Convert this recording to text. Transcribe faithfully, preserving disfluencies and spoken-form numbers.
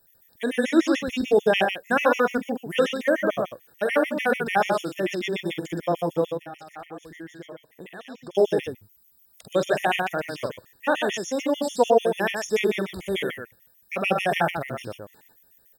And they're usually people that not a lot of people really care about. Like everyone has an house that takes anything into the phone bill account a couple of years ago. And Ellie Goulding was the halftime show. Not a single soul in that stadium cared about the halftime show.